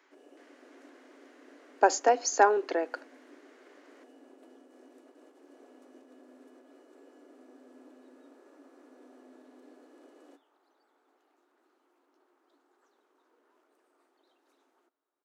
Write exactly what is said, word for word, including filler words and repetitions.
Поставь саундтрек.